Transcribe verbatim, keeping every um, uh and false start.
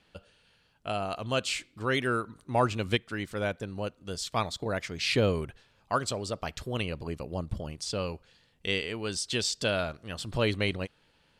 uh, a much greater margin of victory for that than what this final score actually showed. Arkansas was up by twenty, I believe, at one point. So it, it was just uh, you know some plays made late.